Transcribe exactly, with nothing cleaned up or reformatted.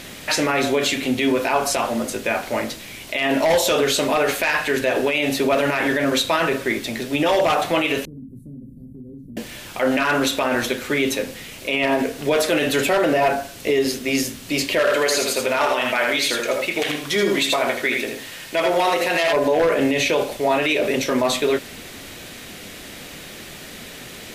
maximize what you can do without supplements at that point. And also there's some other factors that weigh into whether or not you're going to respond to creatine, because we know about twenty to thirty percent of the population are non-responders to creatine. And what's going to determine that is these, these characteristics have been outlined by research of people who do respond to creatine. Number one, they tend to have a lower initial quantity of intramuscular